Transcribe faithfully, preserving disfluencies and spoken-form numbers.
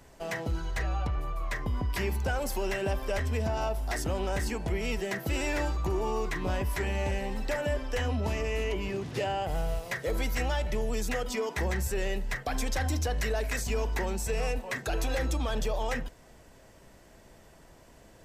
Give thanks for the life that we have. As long as you breathe and feel good, my friend, don't let them weigh you down. Everything I do is not your concern, but you chatty chatty like it's your concern. You got to learn to mind your own.